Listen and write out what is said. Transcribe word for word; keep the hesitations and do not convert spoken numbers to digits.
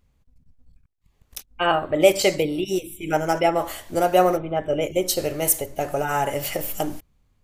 Ah, beh, Lecce è bellissima, non abbiamo, non abbiamo nominato Le- Lecce per me è spettacolare, è fantastica.